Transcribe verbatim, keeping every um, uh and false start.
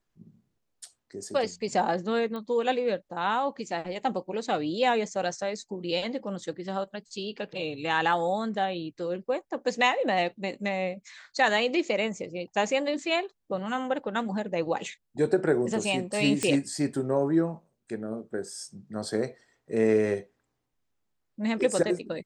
qué sé yo. Pues quizás no, no tuvo la libertad o quizás ella tampoco lo sabía y hasta ahora está descubriendo y conoció quizás a otra chica que le da la onda y todo el cuento. Pues me, me, me, me o sea, no hay diferencia. Si está siendo infiel con un hombre, con una mujer, da igual. Yo te pregunto, si, si, si, si tu novio, que no, pues, no sé, eh, un ejemplo hipotético.